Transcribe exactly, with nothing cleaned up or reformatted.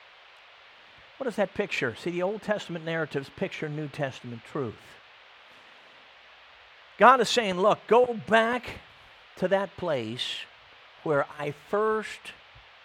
What does that picture? See, the Old Testament narratives picture New Testament truth. God is saying, look, go back to that place where I first